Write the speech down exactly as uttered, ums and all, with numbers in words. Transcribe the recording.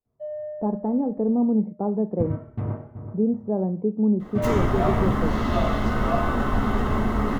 Pertany al terme municipal de Tremp, dins de l'antic municipi de Figueres de Tremp.